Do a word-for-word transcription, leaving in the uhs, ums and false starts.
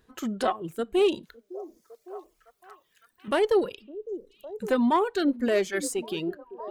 to dull the pain. By the way, the modern pleasure-seeking